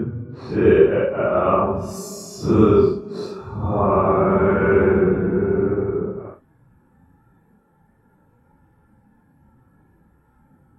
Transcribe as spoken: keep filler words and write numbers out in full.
Der erste Teil.